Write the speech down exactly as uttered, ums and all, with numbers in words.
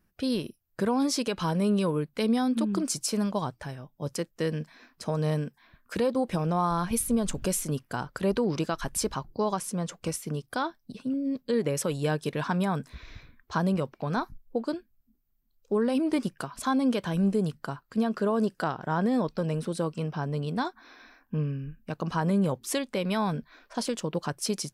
어차피 그런 식의 반응이 올 때면 조금 음. 지치는 것 같아요. 어쨌든 저는 그래도 변화했으면 좋겠으니까, 그래도 우리가 같이 바꾸어 갔으면 좋겠으니까 힘을 내서 이야기를 하면 반응이 없거나 혹은 원래 힘드니까, 사는 게 다 힘드니까, 그냥 그러니까 라는 어떤 냉소적인 반응이나 음, 약간 반응이 없을 때면 사실 저도 같이 지,